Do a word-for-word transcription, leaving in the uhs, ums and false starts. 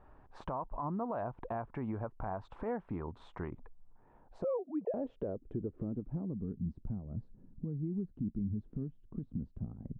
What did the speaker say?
Stop on the left after you have passed Fairfield Street. So we dashed up to the front of Halliburton's palace, where he was keeping his first Christmastide.